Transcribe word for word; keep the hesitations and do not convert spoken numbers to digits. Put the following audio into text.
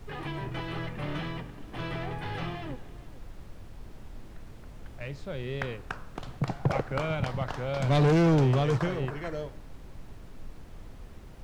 É isso aí. Bacana, bacana. Valeu, valeu. Obrigadão.